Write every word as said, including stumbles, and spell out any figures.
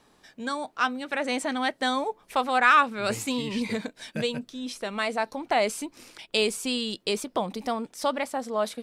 Não, a minha presença não é tão favorável, assim, benquista, mas acontece esse, esse ponto. Então, sobre essas lógicas,